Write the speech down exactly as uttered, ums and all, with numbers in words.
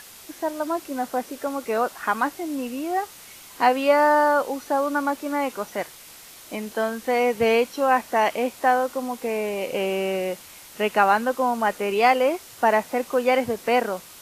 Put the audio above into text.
usar la máquina. Fue así como que oh, jamás en mi vida había usado una máquina de coser. Entonces, de hecho, hasta he estado como que eh, recabando como materiales para hacer collares de perro.